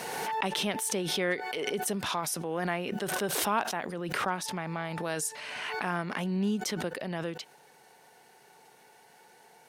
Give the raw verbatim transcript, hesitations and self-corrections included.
I can't stay here. It's impossible. And I, the, the thought that really crossed my mind was, um, I need to book another t-